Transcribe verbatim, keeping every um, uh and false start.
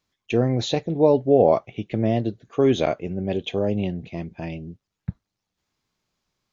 During the Second World War he commanded the cruiser in the Mediterranean Campaign.